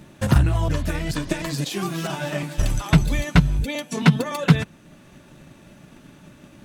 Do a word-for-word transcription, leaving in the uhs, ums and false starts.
I know the things, the things that you like. I whip, whip from rolling.